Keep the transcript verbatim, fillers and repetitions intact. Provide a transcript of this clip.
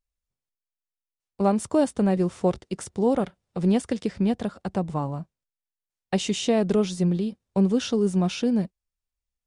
Ланской остановил Ford Explorer в нескольких метрах от обвала. Ощущая дрожь земли, он вышел из машины